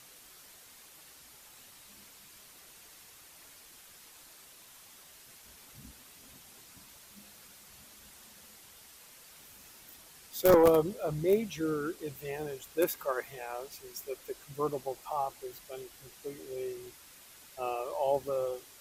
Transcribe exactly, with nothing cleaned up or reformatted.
So um, a major advantage this car has is that the convertible top has been completely, uh, all the